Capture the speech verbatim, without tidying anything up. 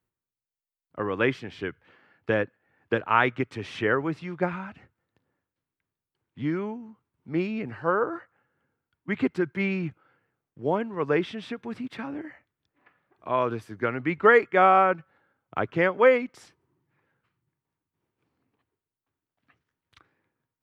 A relationship that, that I get to share with you, God. You, me, and her. We get to be one relationship with each other. Oh, this is going to be great, God. I can't wait.